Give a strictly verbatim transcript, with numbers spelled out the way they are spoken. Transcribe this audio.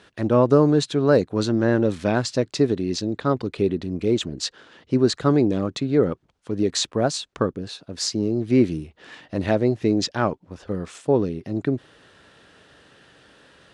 And although Mister Lake was a man of vast activities and complicated engagements, he was coming now to Europe for the express purpose of seeing Vivi and having things out with her fully and completely.